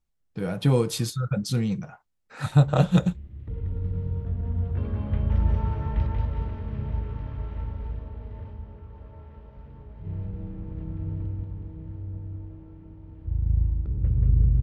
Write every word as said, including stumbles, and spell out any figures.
对吧？就其实很致命的。